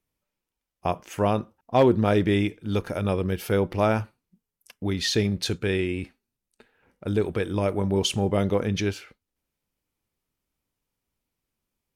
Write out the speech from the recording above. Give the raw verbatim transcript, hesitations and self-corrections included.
Up front, I would maybe look at another midfield player. We seem to be a little bit like when Will Smallbone got injured.